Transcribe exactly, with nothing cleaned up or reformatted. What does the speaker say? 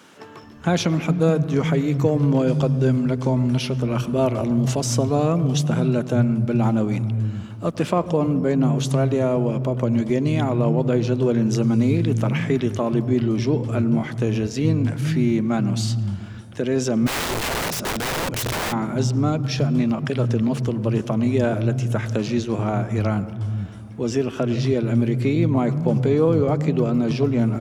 هاشم الحداد يحييكم ويقدم لكم نشرة الأخبار المفصلة مستهلة بالعناوين. اتفاق بين أستراليا وبابا نيوغيني على وضع جدول زمني لترحيل طالبي اللجوء المحتجزين في مانوس. تريزا ماي مع أزمة بشأن ناقلة النفط البريطانية التي تحتجزها إيران. وزير الخارجية الأمريكي مايك بومبيو يؤكد أن جوليان